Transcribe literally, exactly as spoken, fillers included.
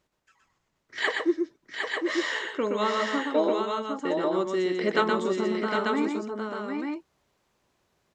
그런 거 하나 사고 그런 거 하나 사고 나머지 배당주 산 배당주 산 다음에